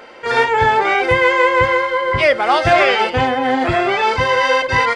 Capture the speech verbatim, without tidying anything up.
Eh, balance!